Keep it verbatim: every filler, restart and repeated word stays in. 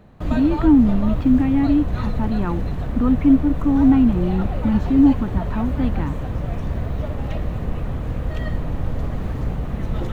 बे गावनि मिथिंगायारि थासारियाव डलफिनफोरखौ नायनायनि मोनसे मख'जाथाव जायगा।